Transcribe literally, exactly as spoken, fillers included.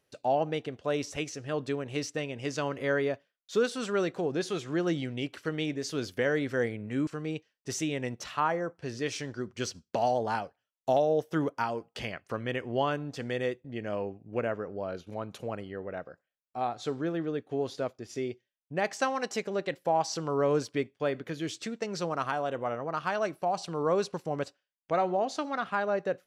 all making plays, Taysom Hill doing his thing in his own area. So this was really cool. This was really unique for me. This was very, very new for me to see an entire position group just ball out all throughout camp from minute one to minute, you know, whatever it was, one twenty or whatever. Uh, so really, really cool stuff to see. Next, I want to take a look at Foster Moreau's big play because there's two things I want to highlight about it. I want to highlight Foster Moreau's performance, but I also want to highlight that